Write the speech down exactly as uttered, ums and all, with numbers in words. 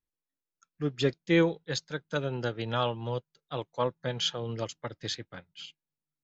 L'objectiu és tractar d'endevinar el mot al qual pensa un dels participants.